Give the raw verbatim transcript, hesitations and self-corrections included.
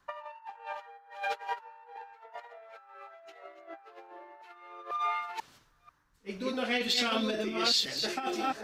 Ik doe het nog even samen met de eerste set.